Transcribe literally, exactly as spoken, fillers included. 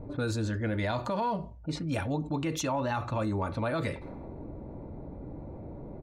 So is there going to be alcohol? He said, yeah, we'll, we'll get you all the alcohol you want. So I'm like, okay.